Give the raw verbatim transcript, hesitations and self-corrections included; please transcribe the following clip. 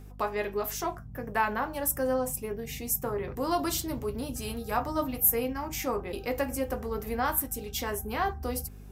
повергла в шок, когда она мне рассказала следующую историю. Был обычный будний день, я была в лицее на учебе. Это где-то было двенадцать или час дня, то есть